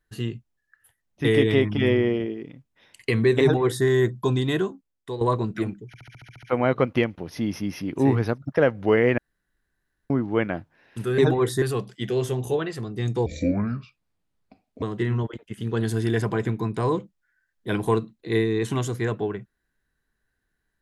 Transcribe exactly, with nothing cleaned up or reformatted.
Sí. Sí, que, que, Em, que en vez es de al- moverse con dinero, todo va con tiempo. se mueve con tiempo. Sí, sí, sí. Uf, Sí. esa película es buena, muy buena. Entonces, Es al- moverse eso, y todos son jóvenes, se mantienen todos jóvenes. Cuando tienen unos veinticinco años así les aparece un contador, y a lo mejor eh, es una sociedad pobre.